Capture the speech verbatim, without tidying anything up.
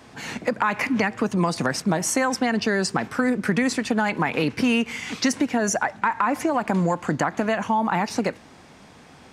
I connect with most of our my sales managers, my pr producer tonight, my A P, just because I, I feel like I'm more productive at home. I actually get